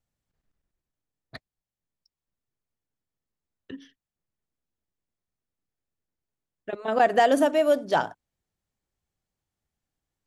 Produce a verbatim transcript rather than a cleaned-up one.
Ma guarda, lo sapevo già.